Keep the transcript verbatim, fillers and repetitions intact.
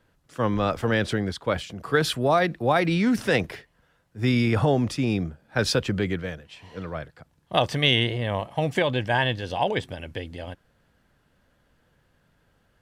from uh, from answering this question. Chris, why why do you think the home team has such a big advantage in the Ryder Cup? Well, to me, you know, home field advantage has always been a big deal.